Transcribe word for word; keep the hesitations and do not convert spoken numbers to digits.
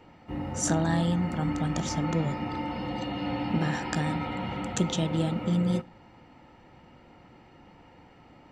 selain perempuan tersebut. Bahkan kejadian ini